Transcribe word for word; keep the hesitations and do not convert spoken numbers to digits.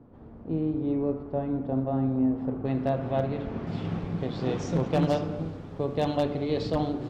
E eu que tenho também frequentado várias, quer dizer, com aquela, com aquela criação